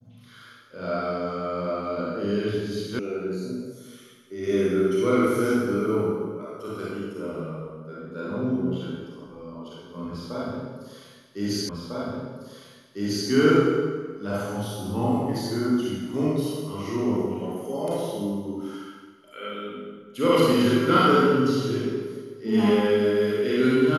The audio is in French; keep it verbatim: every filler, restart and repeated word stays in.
Heu et je discutais de la vaisselle et le tu vois, le fait de bah, toi, tu habites, heu, tu habites à Londres, moi, j'habite, heu, j'habite en Espagne. Est-ce en Espagne, est-ce que la France te manque? Est-ce que tu comptes un jour revenir en France ou heu, tu vois? Parce que j'ai plein d'amis mitigés et et le mien